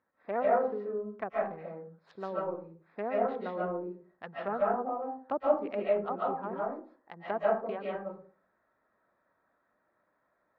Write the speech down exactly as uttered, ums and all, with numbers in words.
Very soon Cat came, slowly, very slowly, and Grandmother patted the apron up behind, and that was the end of it.